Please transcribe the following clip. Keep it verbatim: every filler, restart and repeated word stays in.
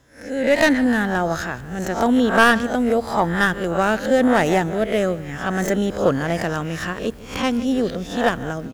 คือด้วยการทำงานเราอะค่ะมันจะต้องมีบ้างที่ต้องยกของหนักหรือว่าเคลื่อนไหวอย่างรวดเร็วอย่างเงี้ยค่ะมันจะมีผลอะไรกับเราไหมคะไอ้แท่งที่อยู่ตรงที่หลังเรา